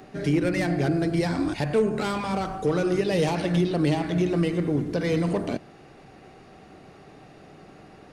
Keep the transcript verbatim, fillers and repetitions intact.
තීරණයක් ගන්න ගියාම හැට උටාමාරක් කොළ ලියලා එහාට ගිහිල්ලා මෙහාට ගිහිල්ලා මේකට උත්තරේ එනකොට